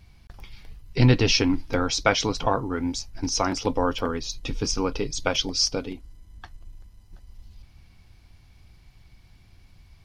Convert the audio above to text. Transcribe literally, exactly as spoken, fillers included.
In addition, there are specialist art rooms and science laboratories to facilitate specialist study.